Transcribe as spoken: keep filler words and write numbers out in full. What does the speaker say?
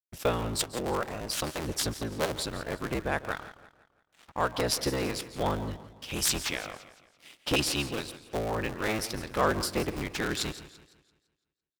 phones or as something that simply lives in our everyday background. Our guest today is one Casey Joe. Casey was born and raised in the Garden State of New Jersey.